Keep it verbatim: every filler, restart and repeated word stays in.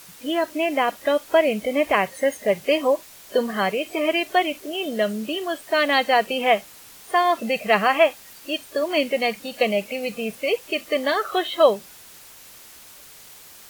भी अपने लैपटॉप पर इंटरनेट एक्सेस करते हो, तुम्हारे चेहरे पर इतनी लंबी मुस्कान आ जाती है। साफ दिख रहा है कि तुम इंटरनेट की कनेक्टिविटी से कितना खुश हो।